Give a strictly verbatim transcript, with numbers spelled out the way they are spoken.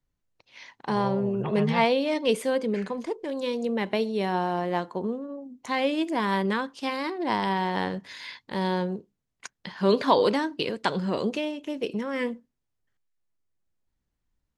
Ờ, Ồ, nấu mình ăn á? thấy á ngày xưa thì mình không thích đâu nha, nhưng mà bây giờ là cũng thấy là nó khá là, ờ, hưởng thụ đó, kiểu, tận hưởng cái cái việc nấu ăn.